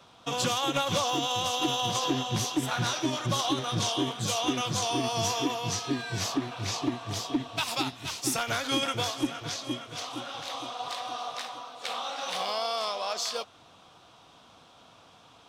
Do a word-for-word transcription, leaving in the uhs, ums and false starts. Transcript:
জনগণ সানাগুর বনগণ জনগণ বাবা সানাগুর বনগণ